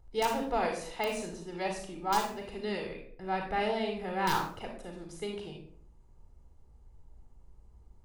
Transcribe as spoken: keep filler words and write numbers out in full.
The other boats hastened to the rescue right at the canoe, and by bailing her out kept her from sinking.